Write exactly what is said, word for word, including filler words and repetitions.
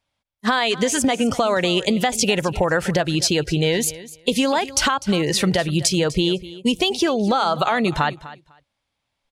Hi, this is Megan Cloherty, investigative reporter for W T O P News. If you like top news from W T O P, we think you'll love our new pod.